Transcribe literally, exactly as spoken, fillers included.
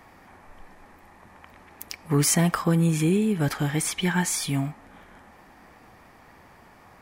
Vous synchronisez votre respiration